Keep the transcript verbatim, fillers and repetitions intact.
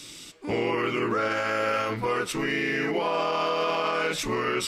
O'er the ramparts we watch were